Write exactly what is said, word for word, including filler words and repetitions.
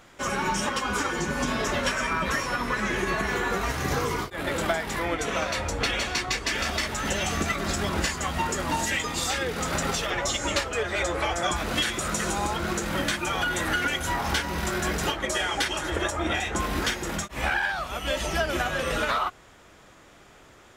Nigga back doing his thing. Niggas from the South represent shit. Trying to keep these little haters off our feet. Fucking down buses, let's be at. I've been shutting, I've been